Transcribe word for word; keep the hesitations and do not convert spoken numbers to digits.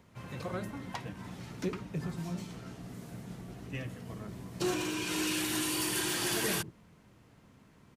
¿Que corre esta? Sí. ¿Sí? ¿Eso se mueve? Tiene que correr.